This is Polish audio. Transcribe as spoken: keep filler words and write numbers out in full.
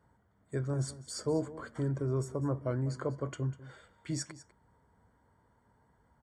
Jeden z psów pchnięty został na palenisko, po czym pisk